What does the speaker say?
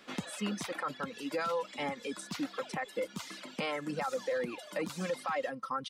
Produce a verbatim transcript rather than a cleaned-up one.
seems to come from ego, and it's to protect it. And we have a very a unified unconscious